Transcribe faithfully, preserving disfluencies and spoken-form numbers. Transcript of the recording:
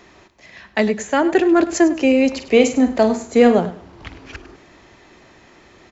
Александр Марцинкевич, песня «Толстела».